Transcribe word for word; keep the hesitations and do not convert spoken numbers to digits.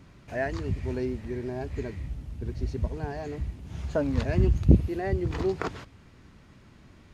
Ayan yung kulay green na yan, pinag, pinagsisibak na, ayan o. Saan yun? Ayan yung puti na yan, yung blue.